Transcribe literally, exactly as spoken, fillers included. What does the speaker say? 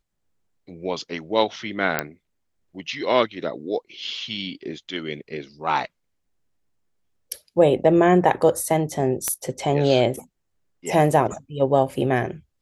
was a wealthy man, would you argue that what he is doing is right? Wait, the man that got sentenced to ten yes. years yeah. turns out to be a wealthy man?